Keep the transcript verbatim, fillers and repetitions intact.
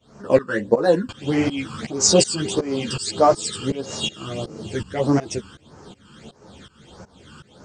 over in Berlin, we consistently discussed with uh, the government